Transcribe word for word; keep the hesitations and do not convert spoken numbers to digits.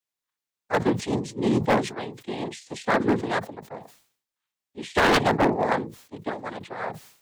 You start number one, you don't want to drive.